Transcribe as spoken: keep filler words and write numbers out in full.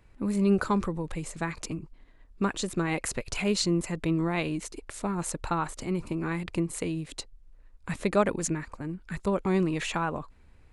It was an incomparable piece of acting. Much as my expectations had been raised, it far surpassed anything I had conceived. I forgot it was Macklin. I thought only of Shylock.